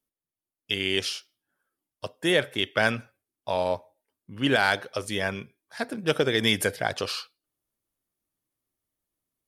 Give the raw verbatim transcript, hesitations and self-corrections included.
és a térképen a világ az ilyen, hát gyakorlatilag egy négyzetrácsos